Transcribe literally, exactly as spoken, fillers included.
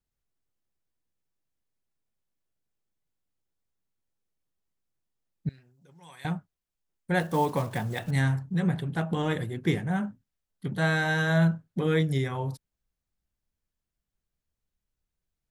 Ừ, đúng rồi á. Với lại tôi còn cảm nhận nha, nếu mà chúng ta bơi ở dưới biển á, chúng ta bơi nhiều